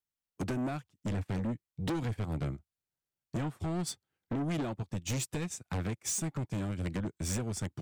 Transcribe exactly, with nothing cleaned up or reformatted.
Au Danemark, il a fallu deux référendums. Et en France, le oui l'a emporté de justesse avec cinquante et un virgule zéro cinq pour cent.